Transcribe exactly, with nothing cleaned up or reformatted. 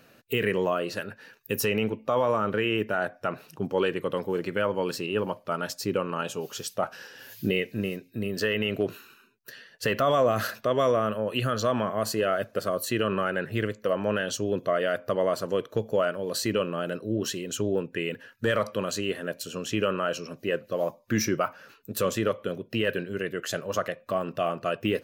erilaisen. Että se ei niinku tavallaan riitä, että kun poliitikot on kuitenkin velvollisia ilmoittaa näistä sidonnaisuuksista, niin, niin, niin se ei niinku... Se ei tavallaan, tavallaan ole ihan sama asia, että sä oot sidonnainen hirvittävän moneen suuntaan ja että tavallaan sä voit koko ajan olla sidonnainen uusiin suuntiin verrattuna siihen, että se sun sidonnaisuus on tietyllä tavalla pysyvä, että se on sidottu jonkun tietyn yrityksen osakekantaan tai tiettyyn